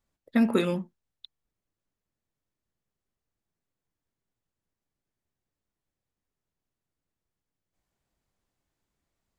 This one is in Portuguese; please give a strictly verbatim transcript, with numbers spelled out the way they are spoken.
Tranquilo.